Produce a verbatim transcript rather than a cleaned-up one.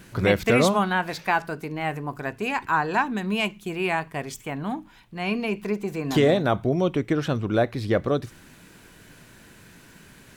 με τρεις μονάδες κάτω τη Νέα Δημοκρατία, αλλά με μια κυρία Καριστιανού να είναι η τρίτη δύναμη. Και να πούμε ότι ο κύριος Ανδρουλάκης για πρώτη